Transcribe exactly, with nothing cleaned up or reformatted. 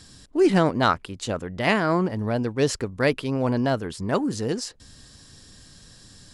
We don't knock each other down and run the risk of breaking one another's noses.